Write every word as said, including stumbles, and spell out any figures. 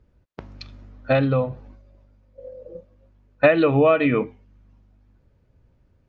Hello. Hello, who are you?